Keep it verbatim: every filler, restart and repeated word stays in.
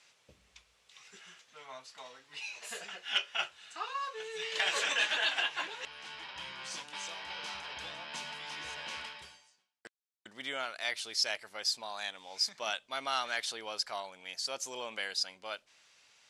My mom's calling me. Tommy! We do not actually sacrifice small animals, but my mom actually was calling me, so that's a little embarrassing, but